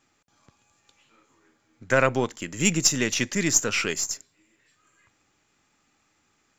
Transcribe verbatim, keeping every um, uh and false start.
доработки двигателя четыреста шесть